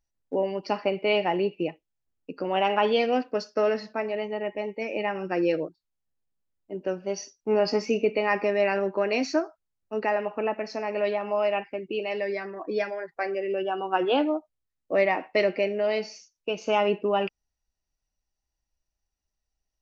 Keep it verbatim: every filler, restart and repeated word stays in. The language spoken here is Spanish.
hubo mucha gente de Galicia. Y como eran gallegos, pues todos los españoles de repente eran gallegos. Entonces, no sé si que tenga que ver algo con eso, aunque a lo mejor la persona que lo llamó era argentina y lo llamó, y llamó en español y lo llamó gallego, o era, pero que no es que sea habitual.